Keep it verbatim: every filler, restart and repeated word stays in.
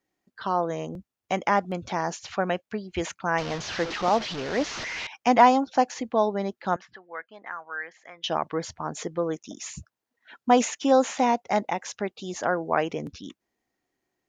calling, and admin tasks for my previous clients for twelve years, and I am flexible when it comes to working hours and job responsibilities. My skill set and expertise are wide and deep.